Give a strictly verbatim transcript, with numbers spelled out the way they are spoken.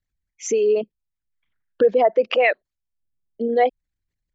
Sí, pero fíjate que no es